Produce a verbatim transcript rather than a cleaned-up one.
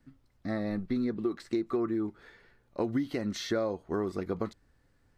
and being able to scapegoat to a weekend show where it was like a bunch